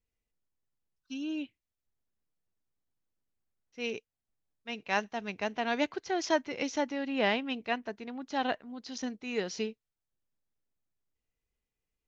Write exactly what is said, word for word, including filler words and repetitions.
Sí, sí, me encanta, me encanta. No había escuchado esa, te- esa teoría, ¿eh? Me encanta, tiene mucha, ra- mucho sentido, sí.